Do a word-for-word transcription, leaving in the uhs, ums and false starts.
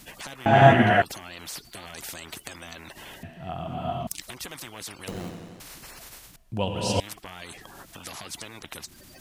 had me multiple times, uh, I think, and then uh, and Timothy wasn't really well received by the husband because